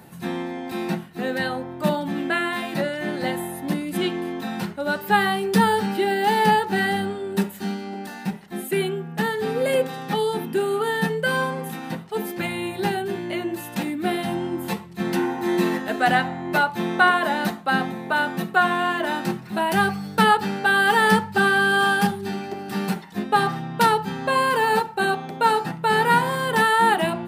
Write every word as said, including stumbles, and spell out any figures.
Welkom bij de lesmuziek, wat fijn dat je er bent. Zing een lied of doe een dans of speel een instrument. Para pa para pa pa para para pa para pa pa pa para pa pa para.